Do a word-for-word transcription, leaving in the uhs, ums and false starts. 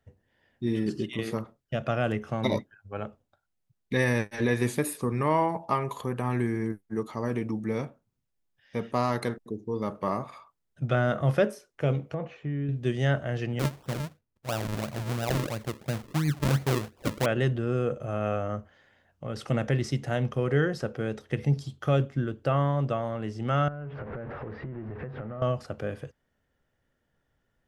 tout ce et, qui et tout est, ça. qui apparaît à l'écran. Donc, Euh, voilà. Les, les effets sonores entrent dans le, le travail de doubleur. C'est pas quelque chose à part. Ben, en fait, comme quand tu deviens ingénieur son, euh, en général, on te prend tout plein de choses. Ça peut aller de euh, euh, ce qu'on appelle ici time coder. Ça peut être quelqu'un qui code le temps dans les images. Ça peut être aussi les effets sonores. Ça peut être